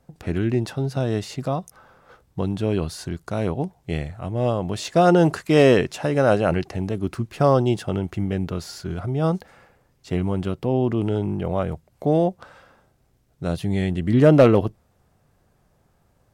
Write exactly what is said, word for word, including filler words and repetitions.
베를린 천사의 시가 먼저였을까요? 예, 아마 뭐 시간은 크게 차이가 나지 않을 텐데 그 두 편이 저는 빔 벤더스 하면 제일 먼저 떠오르는 영화였고 나중에 이제 밀리언 달러